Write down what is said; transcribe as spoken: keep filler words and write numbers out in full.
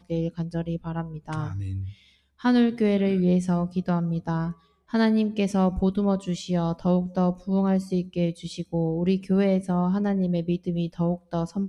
주길 간절히 바랍니다. 아멘. 하늘교회를 위해서 기도합니다. 하나님께서 보듬어 주시어 더욱더 부흥할 수 있게 해주시고 우리 교회에서 하나님의 믿음이 더욱더 선포